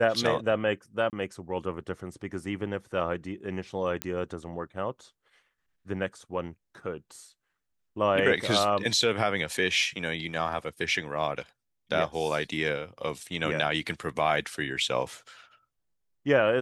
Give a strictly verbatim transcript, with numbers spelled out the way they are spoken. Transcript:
That so, may, that makes that makes a world of a difference, because even if the idea, initial idea doesn't work out, the next one could. Like, because um, instead of having a fish, you know, you now have a fishing rod. That yes. whole idea of, you know, yeah. now you can provide for yourself. Yeah,